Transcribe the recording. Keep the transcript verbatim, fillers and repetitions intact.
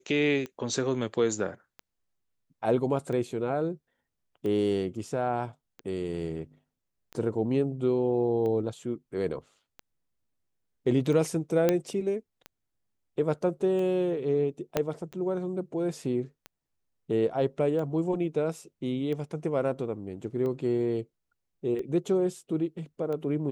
¿Qué consejos me puedes dar? Algo más tradicional, eh, quizás eh, te recomiendo la ciudad. Bueno, el litoral central en Chile es bastante, eh, ti- hay bastantes lugares donde puedes ir. Eh, hay playas muy bonitas y es bastante barato también. Yo creo que, eh, de hecho, es, turi- es para turismo